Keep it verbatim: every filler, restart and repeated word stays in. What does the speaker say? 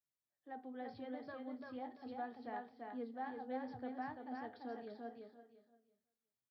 La població de Magúncia es va alçar i es va haver d'escapar a Saxònia.